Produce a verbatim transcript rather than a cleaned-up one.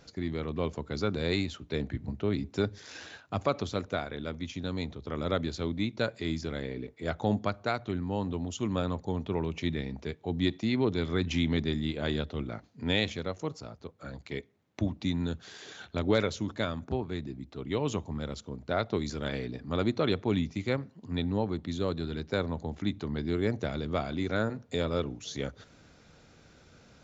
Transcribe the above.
scrive Rodolfo Casadei su tempi punto it, ha fatto saltare l'avvicinamento tra l'Arabia Saudita e Israele e ha compattato il mondo musulmano contro l'Occidente, obiettivo del regime degli Ayatollah. Ne esce rafforzato anche Putin. La guerra sul campo vede vittorioso, come era scontato, Israele, ma la vittoria politica nel nuovo episodio dell'eterno conflitto mediorientale va all'Iran e alla Russia.